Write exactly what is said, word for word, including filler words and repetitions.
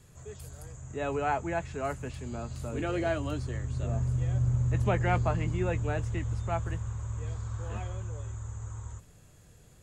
Fishing, right? Yeah, we are, we actually are fishing though. So we know the guy who lives here, so. Yeah. yeah. It's my grandpa. He, he like landscaped this property.